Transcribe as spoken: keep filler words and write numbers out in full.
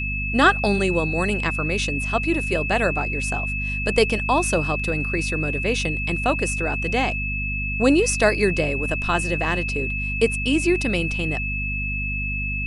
Not only will morning affirmations help you to feel better about yourself, but they can also help to increase your motivation and focus throughout the day. When you start your day with a positive attitude, it's easier to maintain that